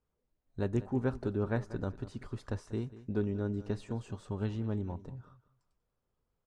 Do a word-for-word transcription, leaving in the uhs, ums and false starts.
La découverte de restes d'un petit crustacé donne une indication sur son régime alimentaire.